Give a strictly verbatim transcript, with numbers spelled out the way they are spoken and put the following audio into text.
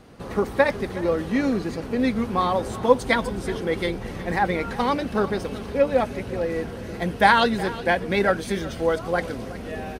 perfect, if you will, or use this affinity group model, spokes council decision making, and having a common purpose that was clearly articulated and values that, that made our decisions for us collectively.